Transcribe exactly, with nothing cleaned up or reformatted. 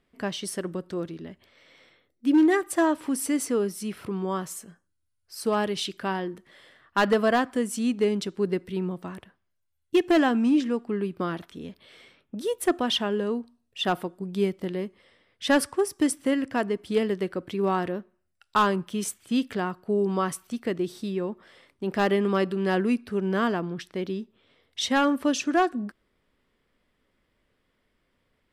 ca și sărbătorile. Dimineața fusese o zi frumoasă, soare și cald, adevărată zi de început de primăvară. E pe la mijlocul lui martie. Ghiță Pașalău și-a făcut ghetele, și-a scos pe stelca de piele de căprioară, a închis sticla cu mastică de hio, din care numai dumnealui turna la mușterii, și a înfășurat